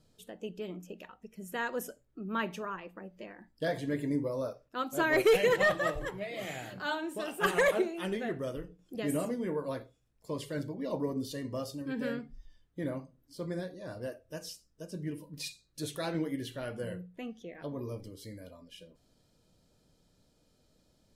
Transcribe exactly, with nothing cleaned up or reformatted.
that they didn't take out, because that was my drive right there. Yeah, because you're making me well up. Oh, I'm sorry. Oh, man. I'm so well, sorry. I, I, I knew but, your brother. Yes. You know, I mean, we were like close friends, but we all rode in the same bus and everything. Mm-hmm. You know, so I mean, that, yeah, that that's that's a beautiful, just describing what you described there. Thank you. I would have loved to have seen that on the show.